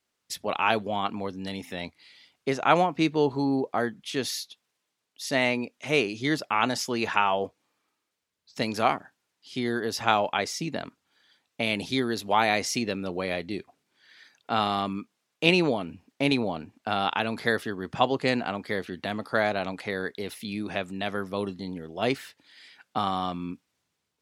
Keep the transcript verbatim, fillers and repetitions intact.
what I want more than anything is I want people who are just saying, hey, here's honestly how things are. Here is how I see them. And here is why I see them the way I do. Um, anyone, anyone, uh, I don't care if you're Republican. I don't care if you're Democrat. I don't care if you have never voted in your life. Um,